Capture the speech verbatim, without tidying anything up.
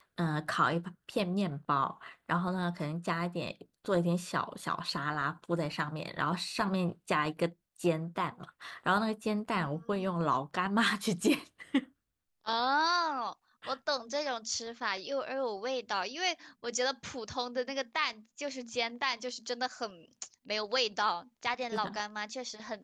呃，烤一片面包，然后呢，可能加一点，做一点小小沙拉铺在上面，然后上面加一个煎蛋嘛，然后那个煎蛋我会用老干妈去煎。哦，我懂这种吃法，又又有味道，因为我觉得普通的那个蛋就是煎蛋，就是真的很没有味道，加点是的。老干妈确实很